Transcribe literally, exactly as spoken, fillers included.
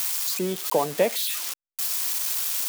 see context,